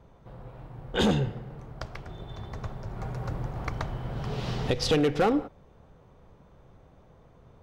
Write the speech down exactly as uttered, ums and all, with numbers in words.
extended from